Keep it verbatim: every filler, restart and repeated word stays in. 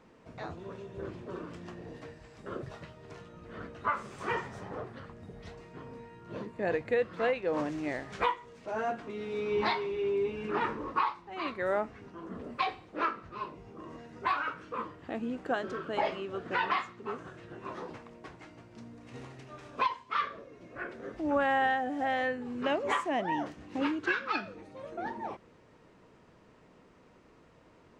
You've got a good play going here. Puppy! Hey, girl. Are you contemplating evil things, please? Well, hello, Sunny. How you doing?